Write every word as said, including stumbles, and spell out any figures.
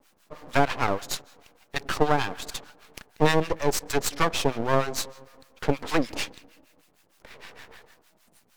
that house, it collapsed, and its destruction was complete.